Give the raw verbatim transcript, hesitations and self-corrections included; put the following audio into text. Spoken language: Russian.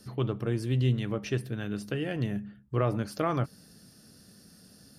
перехода произведения в общественное достояние в разных странах